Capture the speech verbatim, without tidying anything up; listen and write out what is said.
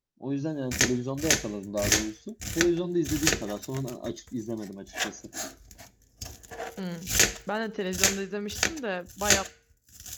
O yüzden yani televizyonda yakaladım daha doğrusu. Televizyonda izlediğim kadar. Sonra açıp izlemedim açıkçası. Hmm. Ben de televizyonda izlemiştim de bayağı